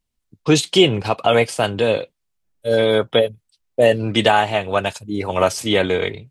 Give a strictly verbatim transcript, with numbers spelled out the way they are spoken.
พุชกินครับอเล็กซานเดอร์เออเป็นเป็นบิดาแห่งวรรณคดีของรัสเซียเลย